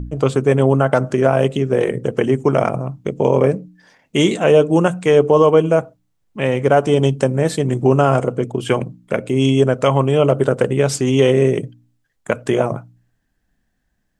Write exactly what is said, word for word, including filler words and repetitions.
Entonces tiene una cantidad X de, de películas que puedo ver. Y hay algunas que puedo verlas eh, gratis en internet sin ninguna repercusión. Que aquí en Estados Unidos la piratería sí es castigada.